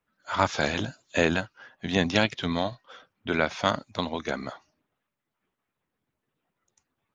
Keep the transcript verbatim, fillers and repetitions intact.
Raphaël, elle, vient directement de la fin d'Androgame.